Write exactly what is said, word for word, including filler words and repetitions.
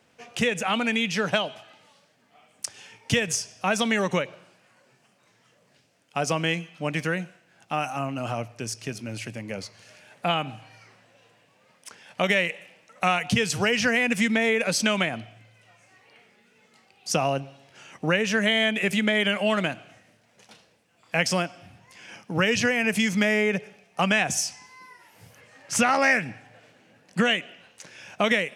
Kids, I'm gonna need your help. Kids, eyes on me real quick. Eyes on me, one, two, three. Uh, I don't know how this kids ministry thing goes. Um, okay, uh, kids, raise your hand if you made a snowman. Solid. Raise your hand if you made an ornament. Excellent. Raise your hand if you've made a mess. Solid. Great. Okay,